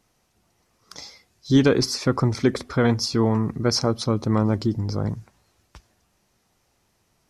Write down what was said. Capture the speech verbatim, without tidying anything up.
Jeder ist für Konfliktprävention, weshalb sollte man dagegen sein?